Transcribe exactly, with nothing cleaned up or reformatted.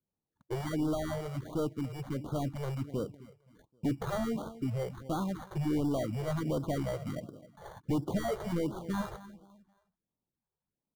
The mighty lion of the serpent you shall trample underfoot. Because he holds fast to me in love. You know how much I love you. Because he holds fast